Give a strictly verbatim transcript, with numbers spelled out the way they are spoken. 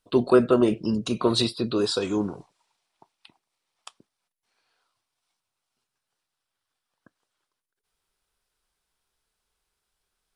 Tú cuéntame en qué consiste tu desayuno.